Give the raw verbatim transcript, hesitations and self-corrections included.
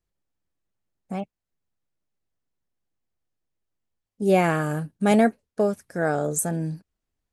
Right. Yeah, mine are both girls, and